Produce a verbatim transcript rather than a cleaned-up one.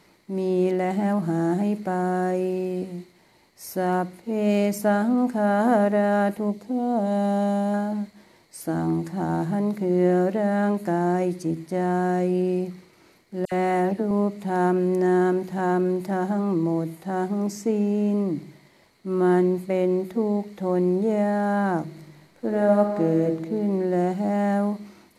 มีแล้วหายไปสัพเพสังขาราทุกขาสังขารคือร่างกายจิตใจและรูปธรรมนามธรรมทั้งหมดทั้งสิ้นมันเป็นทุกข์ทนยากเพราะเกิดขึ้นแล้ว